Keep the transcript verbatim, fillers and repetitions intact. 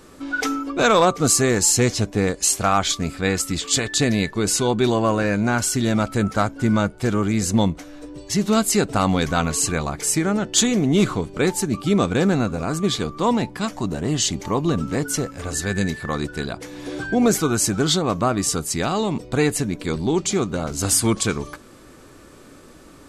Verovatno se sećate strašnih vesti iz Čečenije koje su obilovale nasiljem, atentatima, terorizmom. Situacija tamo je danas relaksirana, čim njihov predsjednik ima vremena da razmišlja o tome kako da reši problem dece razvedenih roditelja. Umjesto da se država bavi socijalom, predsjednik je odlučio da zasvuče ruk.